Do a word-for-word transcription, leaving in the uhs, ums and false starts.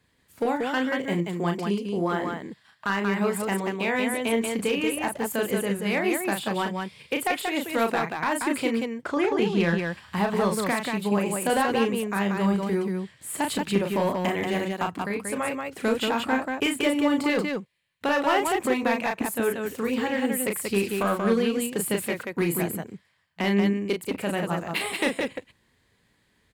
four hundred twenty-one. I'm your host, Emily Aarons, and today's episode is a very special one. It's actually a throwback. As you can clearly hear, I have a little scratchy voice, so that means I'm going through such a beautiful, energetic upgrade, so my throat chakra is getting one too. But I wanted to bring back episode three hundred sixty-eight for a really specific reason, and it's because I love it.